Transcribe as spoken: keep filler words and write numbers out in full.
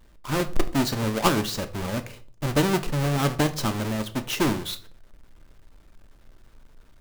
I'll put these in the water, said Melick, and then we can lay our bets on them as we choose.